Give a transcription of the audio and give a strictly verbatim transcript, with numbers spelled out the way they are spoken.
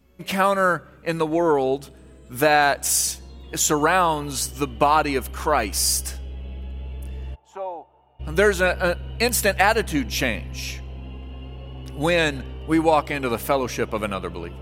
encounter in the world that surrounds the body of Christ. So there's an instant attitude change when we walk into the fellowship of another believer.